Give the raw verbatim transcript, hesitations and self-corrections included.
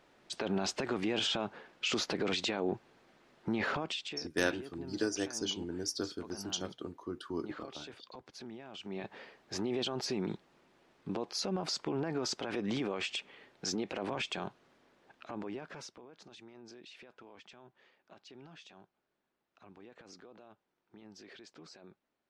czternastego wiersza szóstego rozdziału. Nie chodźcie Sie werden vom niedersächsischen Minister für Wissenschaft und Kultur Nie chodźcie w obcym jarzmie z niewierzącymi, bo co ma wspólnego sprawiedliwość z nieprawością? Albo jaka społeczność między światłością a ciemnością? Albo jaka zgoda między Chrystusem